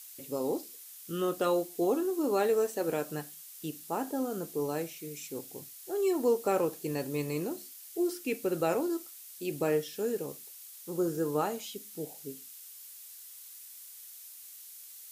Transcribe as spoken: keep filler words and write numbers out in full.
волос, но та упорно вываливалась обратно и падала на пылающую щеку. У нее был короткий надменный нос, узкий подбородок и большой рот, вызывающий пухлый.